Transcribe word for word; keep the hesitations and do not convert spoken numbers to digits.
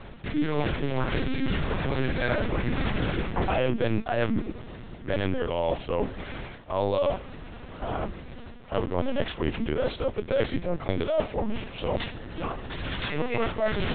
feel like that. I have been, I haven't been in there at all, so I'll, uh, uh, I'll go in the next week and do that stuff, but they actually done cleaned it up for me, so.